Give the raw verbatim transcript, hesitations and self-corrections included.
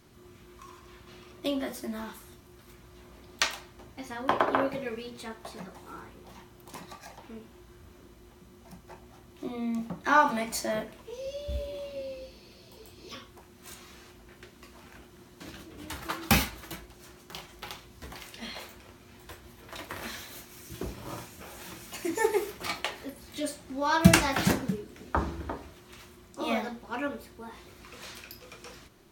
I think that's enough. I thought you were going to reach up to the line. Hmm. Mm, I'll mix it. It's just water that's blue. Oh, yeah. The bottom's wet.